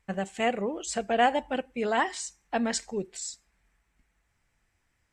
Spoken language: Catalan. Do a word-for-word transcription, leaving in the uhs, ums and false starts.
De ferro separada per pilars amb escuts.